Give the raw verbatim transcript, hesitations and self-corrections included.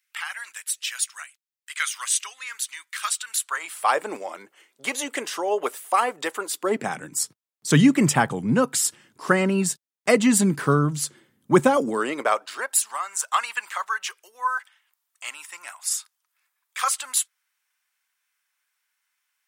Pattern that's just right. Because Rust-Oleum's new Custom Spray five in one gives you control with five different spray patterns. So you can tackle nooks, crannies, edges, and curves without worrying about drips, runs, uneven coverage, or anything else. Custom Spray